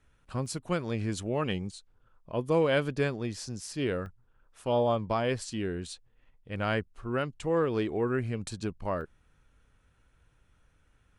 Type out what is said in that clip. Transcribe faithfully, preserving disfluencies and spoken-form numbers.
Consequently, his warnings, although evidently sincere, fall on biased ears, and I peremptorily order him to depart.